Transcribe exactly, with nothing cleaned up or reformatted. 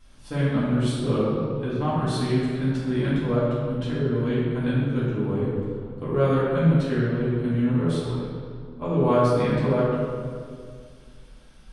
thing understood is not received into the intellect materially and individually, but rather immaterially and universally. Otherwise, the intellect